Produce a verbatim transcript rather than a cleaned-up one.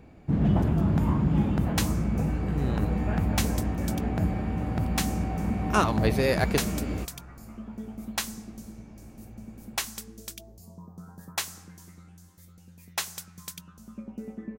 Ah, mas é a questão.